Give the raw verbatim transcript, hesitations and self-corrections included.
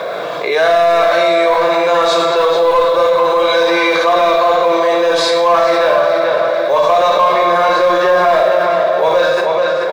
يا أيها الناس اتقوا ربكم الذي خلقكم من نفس واحدة وخلق منها زوجها وبث